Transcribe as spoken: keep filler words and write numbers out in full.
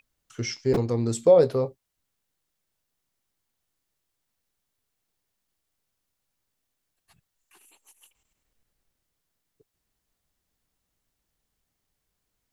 ce que je fais en termes de sport, et toi?